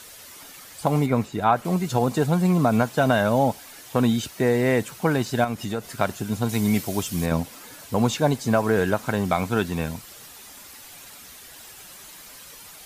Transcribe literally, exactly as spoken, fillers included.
성미경 씨, 아, 쫑디 저번주에 선생님 만났잖아요. 저는 이십 대에 초콜릿이랑 디저트 가르쳐준 선생님이 보고 싶네요. 너무 시간이 지나버려 연락하려니 망설여지네요.